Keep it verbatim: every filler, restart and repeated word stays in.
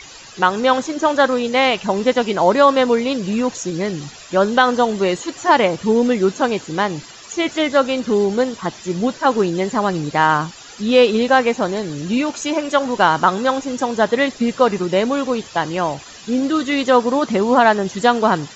망명 신청자로 인해 경제적인 어려움에 몰린 뉴욕시는 연방정부에 수차례 도움을 요청했지만 실질적인 도움은 받지 못하고 있는 상황입니다. 이에 일각에서는 뉴욕시 행정부가 망명 신청자들을 길거리로 내몰고 있다며 인도주의적으로 대우하라는 주장과 함께